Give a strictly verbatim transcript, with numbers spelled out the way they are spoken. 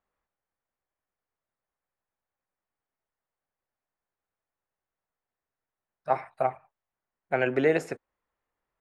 صح صح. انا البلاي ليست